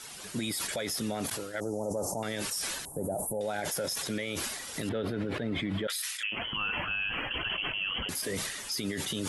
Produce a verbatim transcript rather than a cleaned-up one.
at least twice a month for every one of our clients. They got full access to me, and those are the things you just see. Senior team